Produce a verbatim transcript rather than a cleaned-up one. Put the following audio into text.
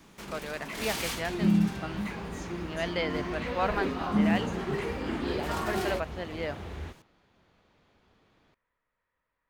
coreografías que se hacen con un nivel de, de performance general, y a lo mejor es solo parte del video.